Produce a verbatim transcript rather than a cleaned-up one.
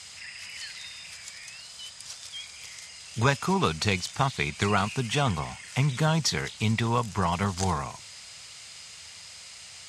Gwekulo takes Puffy throughout the jungle and guides her into a broader world.